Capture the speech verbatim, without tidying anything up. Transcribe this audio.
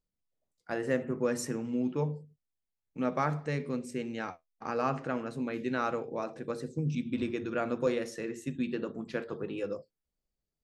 Ad esempio può essere un mutuo, una parte consegna all'altra una somma di denaro o altre cose fungibili che dovranno poi essere restituite dopo un certo periodo.